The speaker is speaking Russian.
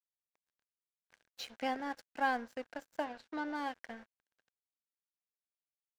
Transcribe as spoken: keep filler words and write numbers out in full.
Чемпионат Франции, пассаж Монако.